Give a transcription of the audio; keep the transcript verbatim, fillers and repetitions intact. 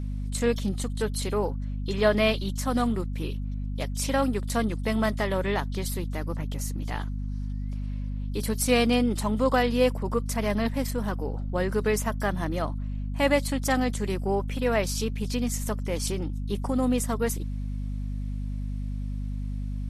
수출 긴축 조치로 일 년에 이천억 루피, 약 칠억 육천육백만 달러를 아낄 수 있다고 밝혔습니다. 이 조치에는 정부 관리의 고급 차량을 회수하고 월급을 삭감하며 해외 출장을 줄이고 필요할 시 비즈니스석 대신 이코노미석을